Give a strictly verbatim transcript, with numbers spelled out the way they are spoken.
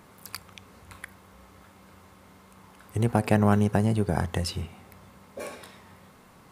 Ini pakaian wanitanya juga ada sih.